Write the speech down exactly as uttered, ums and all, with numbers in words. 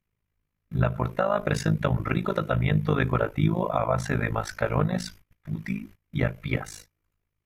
La portada presenta un rico tratamiento decorativo a base de mascarones, putti y arpías.